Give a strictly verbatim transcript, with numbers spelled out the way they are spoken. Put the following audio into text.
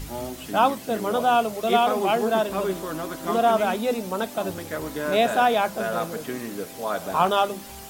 ராவுத்தர் மனதாலும் உடலாலும் வாழ்கிறார் என்பது உணராத ஐயரின் மனக்கதவை லேசாய் ஆட்டம். ஆனாலும்